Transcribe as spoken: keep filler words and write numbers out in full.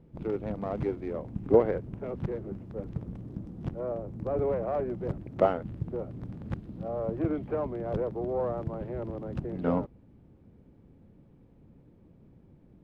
Sir Ham, I'll give the O. Go ahead. Okay, Mister President. Uh, by the way, how you been? Fine. Good. Uh, you didn't tell me I'd have a war on my hand when I came no. down.